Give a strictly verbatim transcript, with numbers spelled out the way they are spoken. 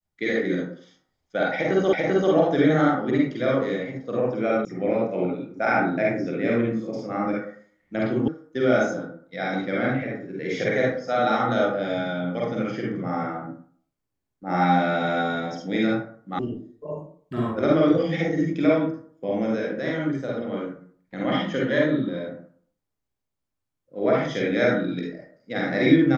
كده كده. فحته حته الربط بينها وبين الكلاود، حته الربط بين السيرفرات او بتاع الاجهزه اللي هي ويندوز اصلا عندك، انك تربط تبقى اسهل. يعني كمان حته الشركات نفسها اللي عامله بارتنر شيب مع مع اسمه ايه ده، مع نعم فلما بيروح في حته الكلاود فهم دايما بيستخدموا. كان واحد شغال واحد شغال يعني قريب